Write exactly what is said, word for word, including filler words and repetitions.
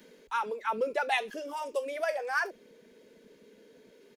อ่ะมึงอ่ะมึงจะแบ่งครึ่งห้องตรงนี้ไว้อย่างนั้น